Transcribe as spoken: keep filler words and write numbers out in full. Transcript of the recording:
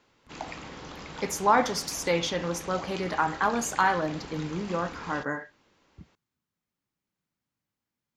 Its largest station was located on Ellis Island in New York Harbor.